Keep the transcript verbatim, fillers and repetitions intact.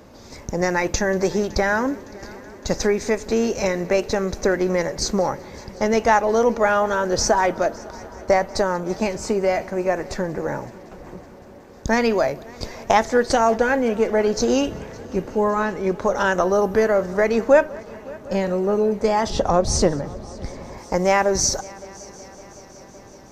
And then I turned the heat down to three fifty and baked them thirty minutes more. And they got a little brown on the side, but that um, you can't see that because we got it turned around. Anyway, after it's all done and you get ready to eat, you pour on, you put on a little bit of Reddi-wip and a little dash of cinnamon. And that is